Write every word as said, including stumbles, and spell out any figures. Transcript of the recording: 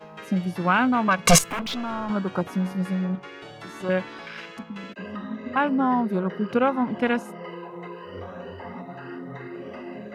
wizualną, artystyczną, edukacją związaną z wizualną, wielokulturową i teraz